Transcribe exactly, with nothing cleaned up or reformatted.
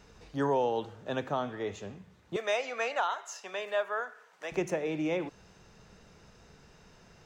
year old in a congregation. You may, you may not. You may never make it to eighty-eight.